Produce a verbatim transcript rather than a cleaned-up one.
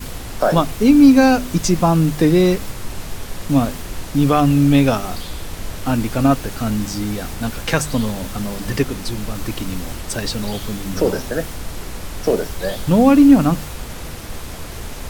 はい、まあエミがいちばん手で、まあにばんめがアンリかなって感じやん。なんかキャストのあの出てくる順番的にも最初のオープニングのそうですねそうですねの割にはなんか